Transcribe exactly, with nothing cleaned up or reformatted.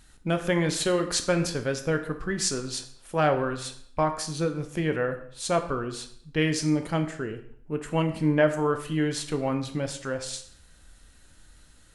Nothing is so expensive as their caprices, flowers, boxes at the theater, suppers, days in the country, which one can never refuse to one's mistress.